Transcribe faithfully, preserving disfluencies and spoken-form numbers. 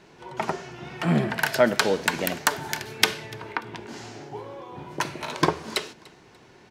It's hard to pull at the beginning.